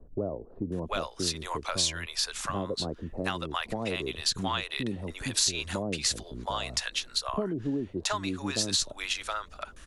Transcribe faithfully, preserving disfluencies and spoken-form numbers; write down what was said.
Well, Well, Signor Pastorini, said Franz, now that my companion is quieted, and you have seen how peaceful my intentions are, tell me who is this Luigi Vampa?